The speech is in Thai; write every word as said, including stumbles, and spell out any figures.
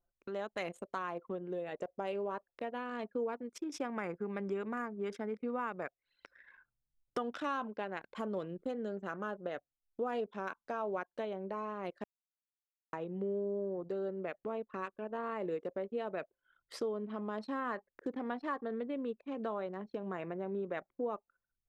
แล้วแต่สไตล์คนเลย อาจจะไปวัดก็ได้ คือวัดที่เชียงใหม่คือมันเยอะมาก เยอะชนิดที่ว่าแบบ ตรงข้ามกันน่ะ ถนนเส้นหนึ่งสามารถแบบไหว้พระ เก้า วัดก็ยังได้ ค สายมู เดินแบบไหว้พระก็ได้ หรือจะไปเที่ยวแบบโซนธรรมชาติ คือธรรมชาติมันไม่ได้มีแค่ดอยนะ เชียงใหม่มันยังมีแบบพวก